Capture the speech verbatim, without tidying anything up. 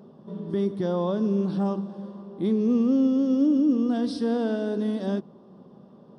بك وانحر إن شانئك